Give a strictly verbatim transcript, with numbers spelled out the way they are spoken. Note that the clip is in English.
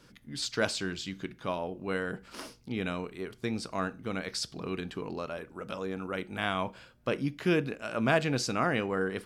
stressors, you could call, where, you know, if things aren't going to explode into a Luddite rebellion right now. But you could imagine a scenario where if